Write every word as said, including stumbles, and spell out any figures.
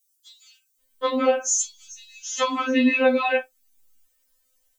Só brasileiro agora.